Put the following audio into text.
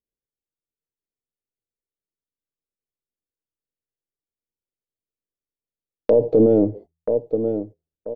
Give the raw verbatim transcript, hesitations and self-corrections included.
طب تمام طب تمام